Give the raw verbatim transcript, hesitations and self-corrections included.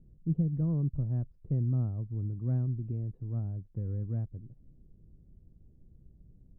We had gone perhaps ten miles when the ground began to rise very rapidly.